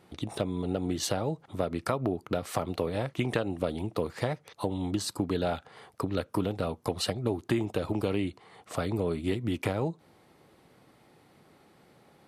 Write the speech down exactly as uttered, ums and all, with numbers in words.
nghìn chín trăm năm mươi sáu và bị cáo buộc đã phạm tội ác, chiến tranh và những tội khác. Ông Biskupela cũng là cựu lãnh đạo cộng sản đầu tiên tại Hungary phải ngồi ghế bị cáo.